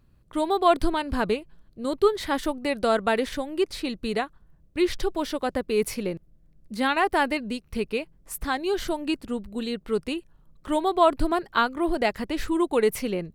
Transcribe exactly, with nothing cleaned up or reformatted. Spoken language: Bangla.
ক্রমবর্ধমানভাবে, নতুন শাসকদের দরবারে সঙ্গীতশিল্পীরা পৃষ্ঠপোষকতা পেয়েছিলেন, যাঁরা তাঁদের দিক থেকে স্থানীয় সঙ্গীত রূপগুলির প্রতি ক্রমবর্ধমান আগ্রহ দেখাতে শুরু করেছিলেন।